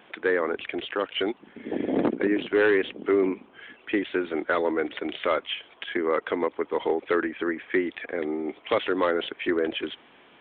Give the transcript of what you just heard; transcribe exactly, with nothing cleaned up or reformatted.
today on its construction. I used various boom pieces and elements and such to uh, come up with the whole thirty-three feet and plus or minus a few inches